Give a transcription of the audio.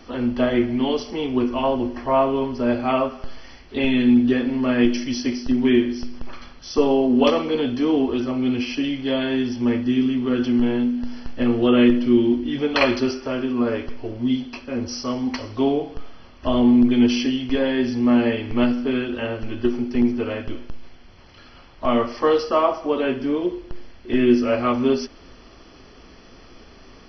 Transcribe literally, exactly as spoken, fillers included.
and diagnosed me with all the problems I have in getting my three sixty waves. So what I'm going to do is I'm going to show you guys my daily regimen and what I do. Even though I just started like a week and some ago, I'm going to show you guys my method and the different things that I do. Alright, first off, what I do is I have this